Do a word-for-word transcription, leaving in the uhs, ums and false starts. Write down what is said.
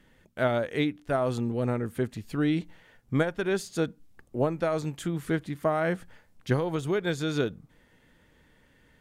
uh, eight thousand one hundred fifty-three. Methodists at one thousand two hundred fifty-five. Jehovah's Witnesses at